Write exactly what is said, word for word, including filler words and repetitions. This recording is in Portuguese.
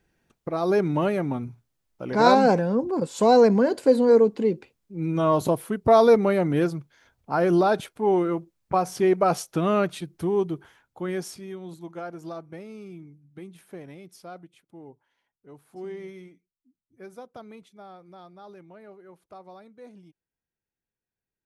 Pra Alemanha, mano. Tá ligado? Caramba, só a Alemanha ou tu fez um Eurotrip? Não, eu só fui pra Alemanha mesmo. Aí lá, tipo, eu passei bastante, tudo. Conheci uns lugares lá bem, bem diferentes, sabe? Tipo, eu Sim. fui exatamente na, na, na Alemanha, eu, eu tava lá em Berlim.